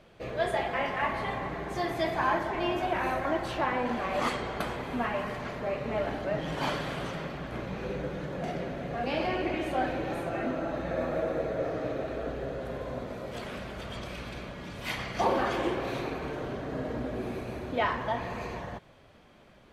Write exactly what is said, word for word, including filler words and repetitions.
Was like I actually so since I was producing, I want to try my my right my left foot. I'm gonna go pretty slow for this one. Oh my! Yeah, that's.